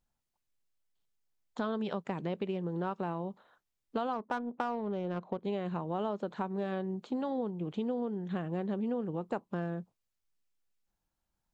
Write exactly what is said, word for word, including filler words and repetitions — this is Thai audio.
ถ้าเรามีโอกาสได้ไปเรียนเมืองนอกแล้วแล้วเราตั้งเป้าในอนาคตยังไงคะว่าเราจะทำงานที่นู่นอยู่ที่นู่นหางานทำที่นู่นหรือว่ากลับมา